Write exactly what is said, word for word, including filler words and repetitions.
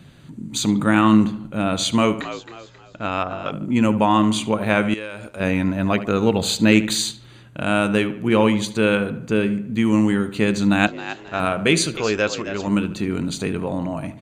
some ground uh, smoke, uh, you know, bombs, what have you, and, and like the little snakes uh, they we all used to, to do when we were kids and that. Uh, basically, that's what you're limited to in the state of Illinois.